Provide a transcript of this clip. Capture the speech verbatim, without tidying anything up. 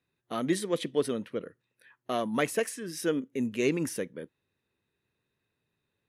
Um, this is what she posted on Twitter. Uh, my sexism in gaming segment